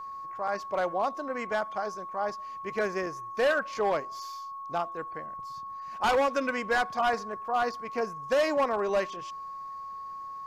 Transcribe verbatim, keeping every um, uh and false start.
Christ, but I want them to be baptized in Christ because it is their choice, not their parents. I want them to be baptized into Christ because they want a relationship.